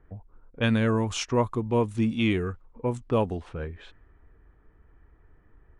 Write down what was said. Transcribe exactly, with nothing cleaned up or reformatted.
An arrow struck above the ear of Doubleface.